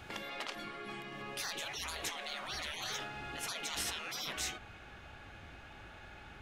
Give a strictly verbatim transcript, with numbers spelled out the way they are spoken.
Can you try to the arena? If I just submit.